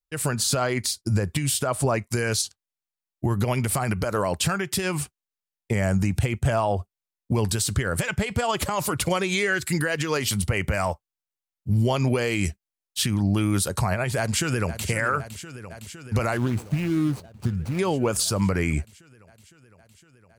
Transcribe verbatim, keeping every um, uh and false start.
different sites that do stuff like this. We're going to find a better alternative, and the PayPal will disappear. I've had a PayPal account for twenty years. Congratulations, PayPal. One way to lose a client. I, I'm sure they don't I'm care, sure they, I'm sure they don't, I'm sure they don't, but I refuse to deal with somebody